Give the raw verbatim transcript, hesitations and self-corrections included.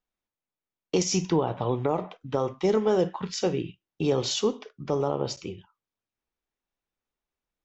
És situada al nord del terme de Cortsaví i al sud del de la Bastida.